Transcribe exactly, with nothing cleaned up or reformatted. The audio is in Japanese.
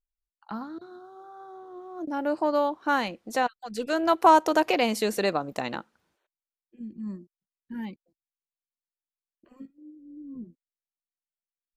ああ、なるほど。はい。じゃあ、もう自分のパートだけ練習すればみたいな。うんうん。はい。うーん。